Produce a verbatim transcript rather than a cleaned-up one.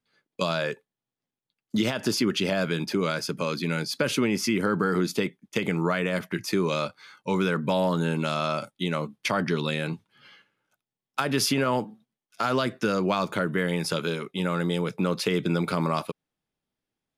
but you have to see what you have in Tua, I suppose, you know, especially when you see Herbert, who's take, taken right after Tua over there balling in, uh, you know, Charger land. I just, you know, I like the wild card variants of it, you know what I mean, with no tape and them coming off of